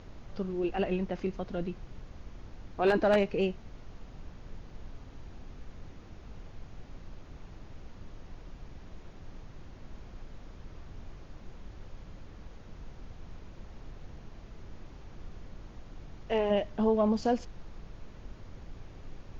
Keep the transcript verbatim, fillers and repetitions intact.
والقلق اللي انت فيه الفتره دي، ولا انت رايك ايه؟ آه هو مسلسل